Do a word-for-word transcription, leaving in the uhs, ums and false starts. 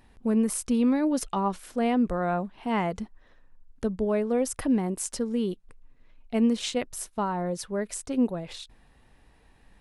When the steamer was off Flamborough Head, the boilers commenced to leak, and the ship's fires were extinguished.